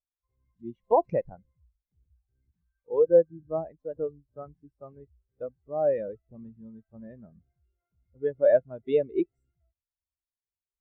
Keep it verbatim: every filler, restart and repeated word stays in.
wie Sportklettern. Oder die war in zwanzig zwanzig noch nicht dabei, aber ich kann mich nur nicht dran erinnern. Auf jeden Fall erstmal B M X.